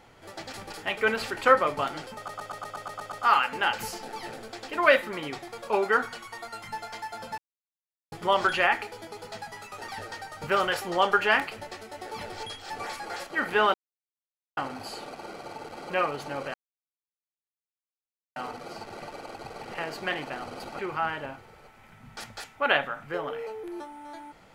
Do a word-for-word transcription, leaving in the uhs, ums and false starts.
Thank goodness for turbo button. Ah, nuts. Get away from me, you ogre. Lumberjack. Villainous lumberjack. Your villain knows no bounds. Has many bounds, but too high to... Whatever, villainy.